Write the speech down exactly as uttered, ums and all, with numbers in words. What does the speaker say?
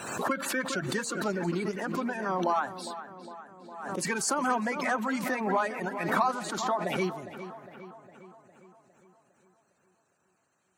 quick fix or discipline that we need to implement in our lives. It's going to somehow make everything right and, and cause us to start behaving.